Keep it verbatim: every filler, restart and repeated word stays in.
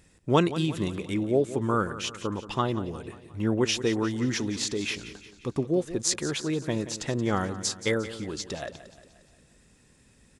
One evening, a wolf emerged from a pine wood near which they were usually stationed, but the wolf had scarcely advanced ten yards ere he was dead.